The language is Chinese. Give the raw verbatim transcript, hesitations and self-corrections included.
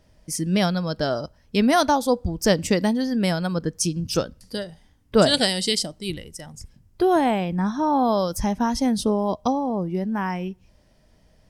其实没有那么的，也没有到说不正确，但就是没有那么的精准。对对，就是可能有些小地雷这样子。对，然后才发现说哦，原来